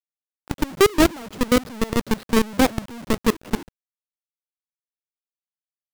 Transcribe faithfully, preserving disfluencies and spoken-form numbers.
I can bring my children together to school without looking for fake trees.